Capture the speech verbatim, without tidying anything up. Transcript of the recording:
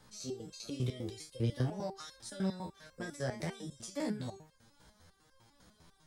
しているんですけれども、そのまずはだいいちだんの